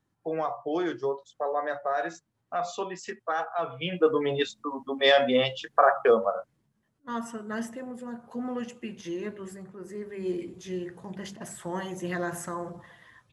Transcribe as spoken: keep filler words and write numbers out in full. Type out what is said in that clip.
com o apoio de outros parlamentares, a solicitar a vinda do ministro do Meio Ambiente para a Câmara. Nossa, nós temos um acúmulo de pedidos, inclusive de contestações em relação